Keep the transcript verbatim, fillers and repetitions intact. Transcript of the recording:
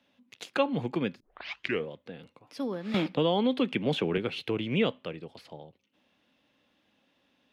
期間も含めてキロあったやんか。そうやね。ただあの時もし俺が独り身やったりとかさ、